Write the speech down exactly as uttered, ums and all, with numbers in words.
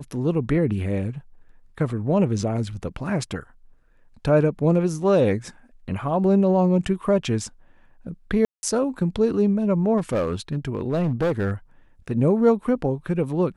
the little beard he had, covered one of his eyes with a plaster, tied up one of his legs, and hobbling along on two crutches, appeared so completely metamorphosed into a lame beggar that no real cripple could have looked